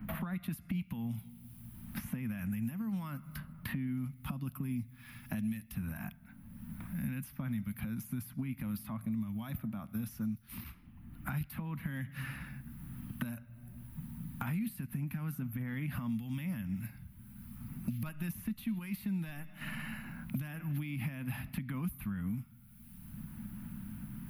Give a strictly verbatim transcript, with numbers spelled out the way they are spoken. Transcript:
righteous people say that, and they never want to publicly admit to that. And it's funny because this week I was talking to my wife about this, and I told her that I used to think I was a very humble man. But this situation that that we had to go through